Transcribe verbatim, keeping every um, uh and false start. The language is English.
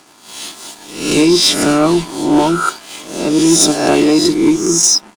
Case, arrow, monk, evidence of dilated pupils.